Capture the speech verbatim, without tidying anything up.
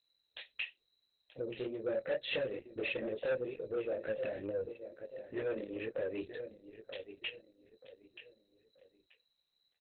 Obugenyi bwa Kashabe bushemete kabiri obwo bwa kataano n'abanyagijuka bitu